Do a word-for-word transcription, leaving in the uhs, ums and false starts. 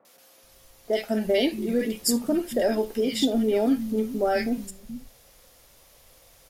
Der Konvent über die Zukunft der Europäischen Union nimmt morgen